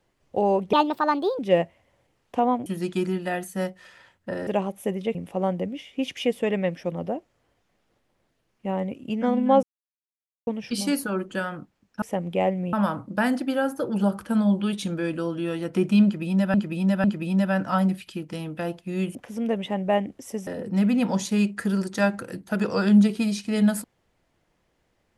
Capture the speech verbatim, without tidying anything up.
O Gelme falan deyince tamam Yüze gelirlerse e, rahatsız edecek falan demiş. Hiçbir şey söylememiş ona da. Yani inanılmaz bir konuşma. şey soracağım. Sem gelmeyin. Tamam. Bence biraz da uzaktan olduğu için böyle oluyor. Ya dediğim gibi yine ben gibi yine ben gibi yine ben aynı fikirdeyim. Belki yüz Kızım demiş hani ben siz e, ne bileyim o şey kırılacak. Tabii o önceki ilişkileri nasıl